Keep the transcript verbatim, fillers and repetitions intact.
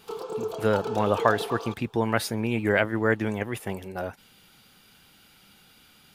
the one of the hardest working people in wrestling media. You're everywhere doing everything, and uh,